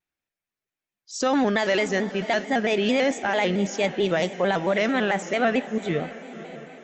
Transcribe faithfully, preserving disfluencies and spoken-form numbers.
Som una de les entitats adherides a la iniciativa i col·laborem en la seva difusió.